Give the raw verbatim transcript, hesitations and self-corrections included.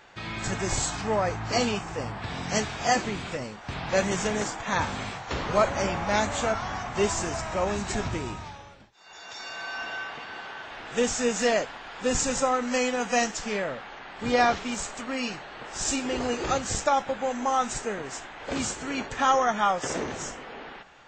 to destroy anything and everything that is in his path. What a matchup this is going to be. This is it. This is our main event here. We have these three seemingly unstoppable monsters, these three powerhouses.